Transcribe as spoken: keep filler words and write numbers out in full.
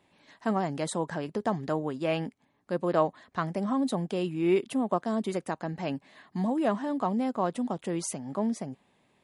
香港人嘅訴求亦都得唔到回應。據報道，彭定康仲寄語中國國家主席習近平唔好讓香港呢一個中國最成功成